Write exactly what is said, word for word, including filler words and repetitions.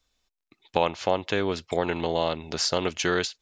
Bonfante was born in Milan, the son of jurist